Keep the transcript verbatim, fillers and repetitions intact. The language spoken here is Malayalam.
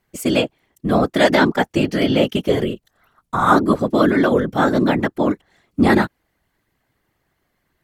പാരീസിലെ നോത്രദാം കത്തീഡ്രലിലേക്ക് കയറി. ആ ഗുഹ പോലുള്ള ഉൾഭാഗം കണ്ടപ്പോൾ ഞാൻ